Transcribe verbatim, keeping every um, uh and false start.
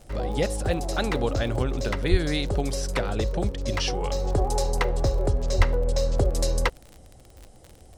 Jetzt ein Angebot einholen unter w w w punkt scali punkt insure.